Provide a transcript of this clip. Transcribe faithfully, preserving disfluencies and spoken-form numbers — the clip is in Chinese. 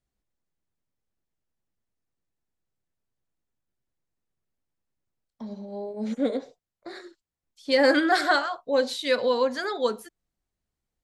哦，天呐，我去，我我真的我自